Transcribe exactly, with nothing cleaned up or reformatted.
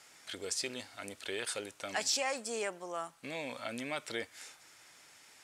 пригласили, они приехали там. А чья идея была? Ну, аниматоры